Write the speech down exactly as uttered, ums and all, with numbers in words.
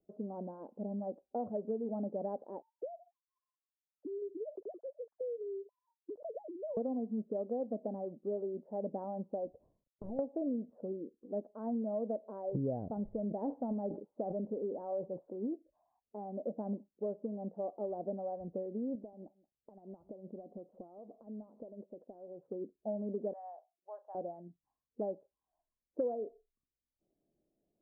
working on that, but I'm like, oh, I really want to get up at it'll make me feel good, but then I really try to balance, like, I also need sleep. Like, I know that I yeah. function best on, like, seven to eight hours of sleep, and if I'm working until eleven, eleven thirty, then, and I'm not getting to bed till twelve, I'm not getting six hours of sleep only to get a workout in. Like, so I,